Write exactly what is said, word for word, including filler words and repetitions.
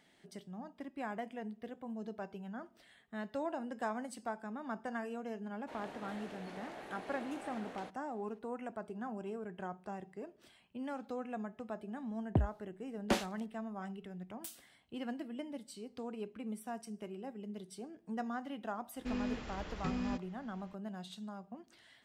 வச்சிருந்தோம். திருப்பி அடகுல வந்து திருப்பும் போது பார்த்தீங்கன்னா தோடை வந்து கவனித்து பார்க்காம மற்ற நகையோடு இருந்தனால பார்த்து வாங்கிட்டு வந்துட்டேன். அப்புறம் வீட்டில் வந்து பார்த்தா ஒரு தோடில் பார்த்திங்கன்னா ஒரே ஒரு ட்ராப் தான் இருக்குது. இன்னொரு தோடில் மட்டும் பார்த்திங்கன்னா மூணு ட்ராப் இருக்குது. இது வந்து கவனிக்காமல் வாங்கிட்டு வந்துட்டோம். இது வந்து விழுந்துருச்சு. தோடு எப்படி மிஸ் ஆச்சுன்னு தெரியல, விழுந்துருச்சு. இந்த மாதிரி ட்ராப்ஸ் இருக்க மாதிரி பார்த்து வாங்கணும் அப்படின்னா நமக்கு வந்து நஷ்டம்தான் ஆகும்.